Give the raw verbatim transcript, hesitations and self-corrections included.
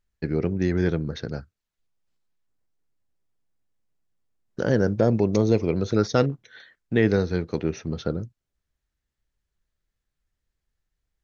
seviyorum diyebilirim mesela. Aynen, ben bundan zevk alıyorum. Mesela sen neyden zevk alıyorsun mesela?